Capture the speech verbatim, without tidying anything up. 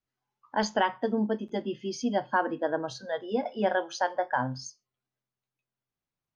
Es tracta d'un petit edifici de fàbrica de maçoneria i arrebossat de calç.